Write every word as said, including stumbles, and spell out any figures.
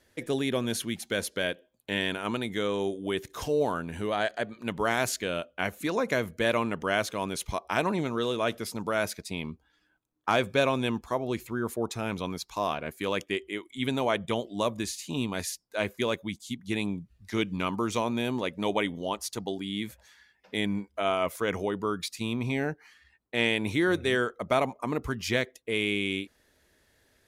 Take the lead on this week's best bet, and I'm going to go with Corn, who I, I Nebraska. I feel like I've bet on Nebraska on this. Po- I don't even really like this Nebraska team. I've bet on them probably three or four times on this pod. I feel like they, it, even though I don't love this team, I, I feel like we keep getting good numbers on them. Like nobody wants to believe in uh, Fred Hoiberg's team here. And here they're about, a, I'm going to project a